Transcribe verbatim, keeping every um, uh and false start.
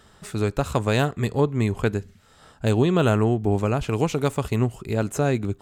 וזו הייתה חוויה מאוד מיוחדת. האירועים הללו בהובלה של ראש אגף החינוך אייל צייג